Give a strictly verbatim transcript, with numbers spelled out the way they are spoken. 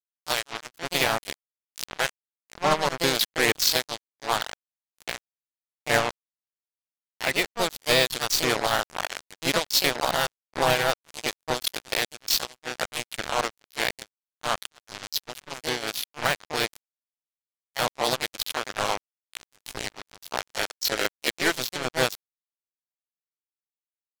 like with a video object, right? What I want to do is create a single line. Okay. Now, I get close to the edge and I see a line light up. If you don't see a line light up, you get close to the edge of the cylinder, that means you're auto-projecting constantly. So what I'm going to do is right-click. Oh, well, let me just turn it off. Like that. So that if you're just doing this,